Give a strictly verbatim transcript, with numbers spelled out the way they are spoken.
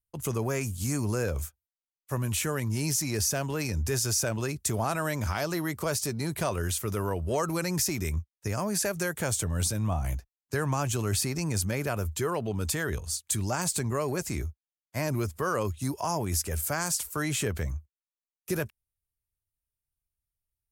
for the way you live. From ensuring easy assembly and disassembly to honoring highly requested new colors for their award-winning seating, they always have their customers in mind. Their modular seating is made out of durable materials to last and grow with you. And with Burrow, you always get fast, free shipping. Get up